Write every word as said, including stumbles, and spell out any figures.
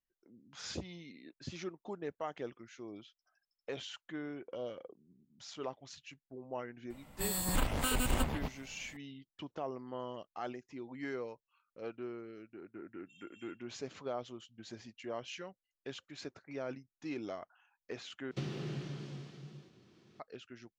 si, si je ne connais pas quelque chose, est-ce que euh, cela constitue pour moi une vérité? Est-ce que je suis totalement à l'intérieur euh, de, de, de, de, de, de ces phrases, de ces situations? Est-ce que cette réalité-là, est-ce que, est-ce que je